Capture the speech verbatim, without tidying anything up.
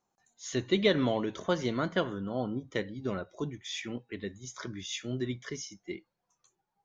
C'est également le troisième intervenant en Italie dans la production et la distribution d'électricité.